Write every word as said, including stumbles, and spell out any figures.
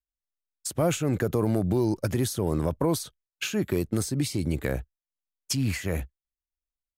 Спашин, которому был адресован вопрос, шикает на собеседника. «Тише!»